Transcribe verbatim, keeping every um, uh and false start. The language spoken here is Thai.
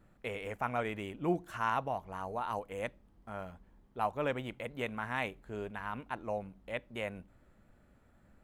เอเอฟังเราดีๆลูกค้าบอกเราว่าเอาเอสเออเราก็เลยไปหยิบเอสเย็นมาให้คือน้ำอัดลมเอสเย็น